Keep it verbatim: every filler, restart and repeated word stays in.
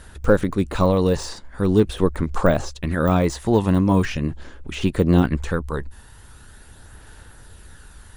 perfectly colorless. Her lips were compressed, and her eyes full of an emotion which he could not interpret.